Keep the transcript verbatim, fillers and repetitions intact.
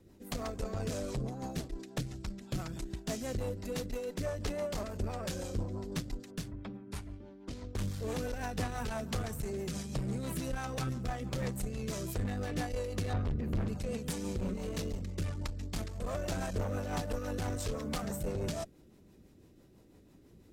Ọ̀dọ̀ ẹ̀ wò. Ẹ̀yẹ́ dédé dédé dé ọ̀dọ̀ ẹ̀ wò. Oh Lord, have mercy. You see how I'm vibrating. Oh, so now when I hear you, I'm fornicating. Oh Lord, oh Lord, oh Lord, show mercy.